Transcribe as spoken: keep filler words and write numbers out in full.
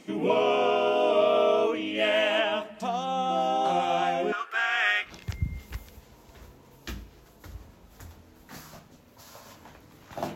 Whoa, yeah. I will beg.